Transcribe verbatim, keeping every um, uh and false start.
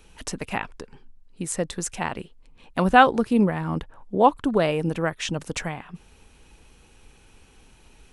to the captain," he said to his caddy, and without looking round, walked away in the direction of the tram.